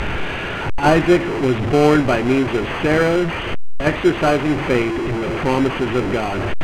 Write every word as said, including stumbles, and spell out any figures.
Isaac was born by means of Sarah exercising faith in the promises of God.